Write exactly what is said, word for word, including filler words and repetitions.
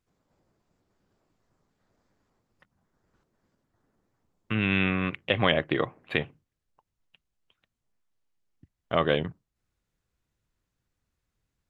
Mm, es muy activo, sí. Ok.